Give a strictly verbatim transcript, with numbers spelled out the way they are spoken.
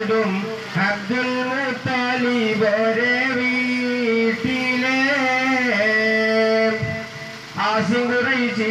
അബ്ദുൽ മുത്തലിബരെ വീട്ടിലെ ആസിം ഖുറൈശി